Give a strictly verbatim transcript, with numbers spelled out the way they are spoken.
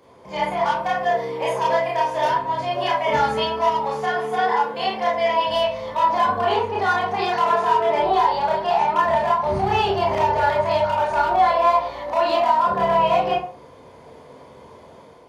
जैसे अब तक इस खबर के तफसीलात पहुंचेंगी, अपने नाज़रीन को मुसलसल अपडेट करते रहेंगे। और जहां पुलिस की जानिब से ये खबर सामने नहीं आई है, बल्कि अहमद रजा कसूरी की जानिब से ये खबर सामने आई है, वो ये दावा कर रहे हैं कि